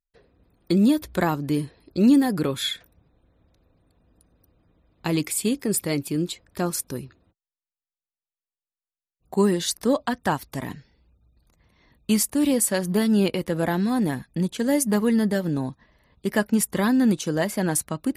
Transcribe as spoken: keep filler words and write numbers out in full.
Нет правды ни на грош. Алексей Константинович Толстой. Кое-что от автора. История создания этого романа началась довольно давно, и, как ни странно, началась она с попытки